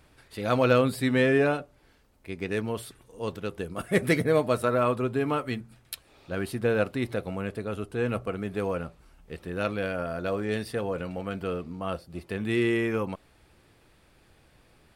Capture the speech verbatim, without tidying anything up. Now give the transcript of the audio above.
Llegamos a las once y media, que queremos otro tema. Te queremos pasar a otro tema. La visita de artistas, como en este caso ustedes, nos permite, bueno, este, darle a la audiencia, bueno, un momento más distendido, más